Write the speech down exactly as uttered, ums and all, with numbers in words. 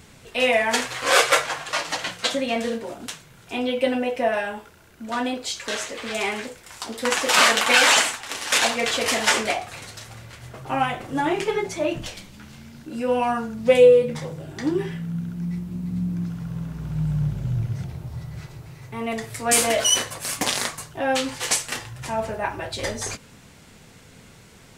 air to the end of the balloon. And you're going to make a one inch twist at the end and twist it to the base of your chicken's neck. Alright, now you're going to take your red balloon and inflate it, um, however that much is.